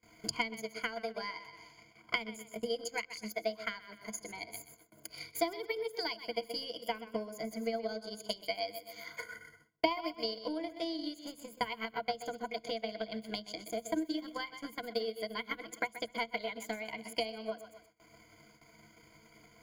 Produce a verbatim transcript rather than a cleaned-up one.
in terms of how they work and the interactions that they have with customers. So I'm going to bring this to life with a few examples and some real-world use cases. Bear with me, all of the use cases that I have are based on publicly available information. So if some of you have worked on some of these and I haven't expressed it perfectly, I'm sorry, I'm just going on what's